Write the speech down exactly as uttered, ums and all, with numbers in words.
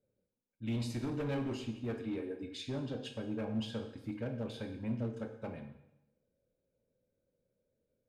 L'Institut de Neuropsiquiatria i Addiccions expedirà un certificat del seguiment del tractament.